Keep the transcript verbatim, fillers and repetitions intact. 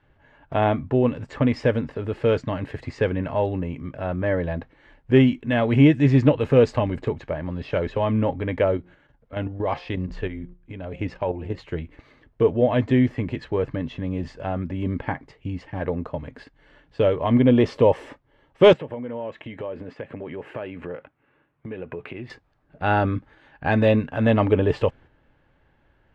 um, born the twenty-seventh of the first, nineteen fifty-seven, in Olney, uh, Maryland. The now we this is not the first time we've talked about him on the show, so I'm not going to go and rush into you know his whole history. But what I do think it's worth mentioning is um, the impact he's had on comics. So I'm going to list off. First off, I'm going to ask you guys in a second what your favourite Miller book is, um, and then and then I'm going to list off.